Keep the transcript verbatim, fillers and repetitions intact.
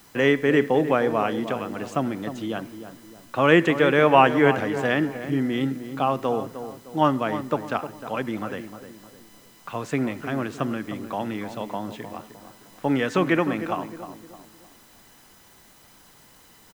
你俾你寶貴嘅話語作為我哋生命嘅指引，求你藉着你嘅話語去提醒、勸勉、教導、安慰、督責、改變我哋。求聖靈喺我哋心裏邊講你嘅所講嘅說話，奉耶穌基督名求。